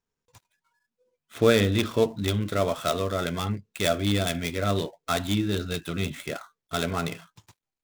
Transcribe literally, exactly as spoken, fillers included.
Fue el hijo de un trabajador alemán que había emigrado allí desde Turingia, Alemania.